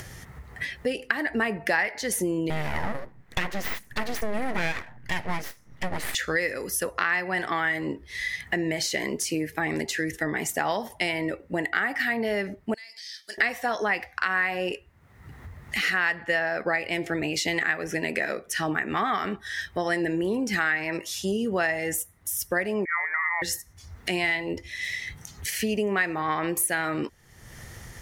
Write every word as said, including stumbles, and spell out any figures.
But I, my gut just knew. I just, I just knew that it was, it was true. So I went on a mission to find the truth for myself. And when I kind of, when I, when I felt like I had the right information, I was going to go tell my mom. Well, in the meantime, he was spreading rumors and feeding my mom some